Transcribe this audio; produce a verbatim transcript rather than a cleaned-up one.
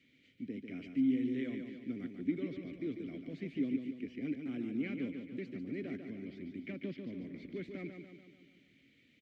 De Castilla y León no han acudido los partidos de la oposición que se han alineado de esta manera con los sindicatos como respuesta